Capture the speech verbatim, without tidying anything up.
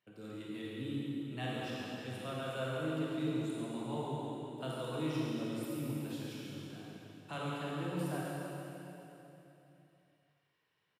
داری علمی نداشتند. اظهار نظرهایی که توی روزنامه‌ها و فضاهای ژورنالیستی منتشر شده بودند پراکنده و سخت